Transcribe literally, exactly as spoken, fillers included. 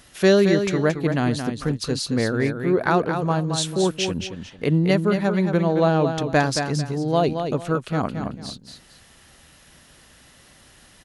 Failure to recognize the Princess Mary grew out of my misfortune in never having been allowed to bask in the light of her countenance.